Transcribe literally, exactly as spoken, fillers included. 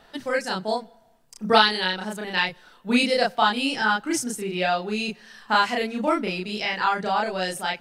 For example, Brian and I, my husband and I, we did a funny uh, Christmas video. We uh, had a newborn baby, and our daughter was like